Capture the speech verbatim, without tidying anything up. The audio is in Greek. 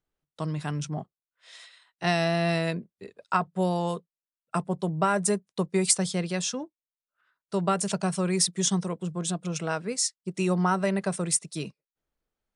τον μηχανισμό. Ε, από, από το budget το οποίο έχεις στα χέρια σου, το budget θα καθορίσει ποιους ανθρώπους μπορείς να προσλάβεις, γιατί η ομάδα είναι καθοριστική.